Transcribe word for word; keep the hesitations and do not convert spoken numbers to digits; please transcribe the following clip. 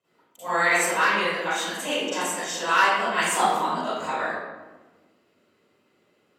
Or I guess if I'm getting the question is, hey, Jessica, should I put myself on the book cover?